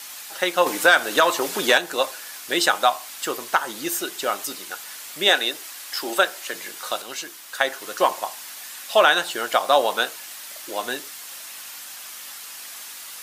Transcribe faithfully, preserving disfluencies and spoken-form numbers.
Keiko exam 的要求不严格，没想到就这么大意一次，就让自己呢面临处分，甚至可能是开除的状况。后来呢，学生找到我们，我们